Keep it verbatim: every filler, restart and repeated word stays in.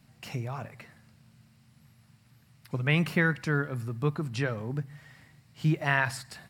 chaotic. Well, the main character of the book of Job, he asked